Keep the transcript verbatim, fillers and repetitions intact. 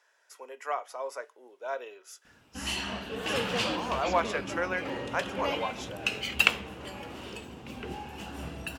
That's when it drops. I was like, ooh, that is. Oh, I watched that trailer. I do want to watch that.